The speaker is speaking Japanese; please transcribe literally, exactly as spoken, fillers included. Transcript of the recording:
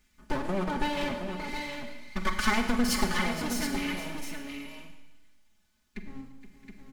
と思うので、また変えてほしくないですよね。